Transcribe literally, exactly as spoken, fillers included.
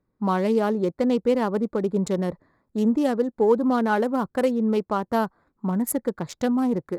மழையால் எத்தனை பேர் அவதிப்படுகின்றனர். இந்தியாவில் போதுமான அளவு அக்கறையின்மை பாத்தா மனசுக்கு கஷ்டமா இருக்கு.